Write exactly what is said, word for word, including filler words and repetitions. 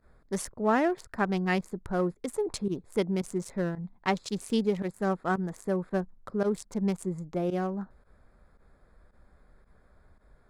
"The squire's coming, I suppose, isn't he?" said Missus Hearn, as she seated herself on the sofa close to Missus Dale.